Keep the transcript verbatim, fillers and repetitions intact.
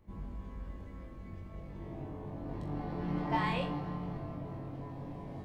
Cái